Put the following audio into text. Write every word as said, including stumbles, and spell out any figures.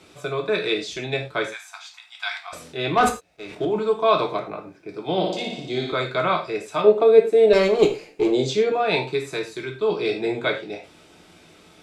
ますので、一緒にね、解説させていただきます。えー、まず、ゴールドカードからなんですけども、新規入会からさんかげつ以内ににじゅうまんえん決済すると年会費ね、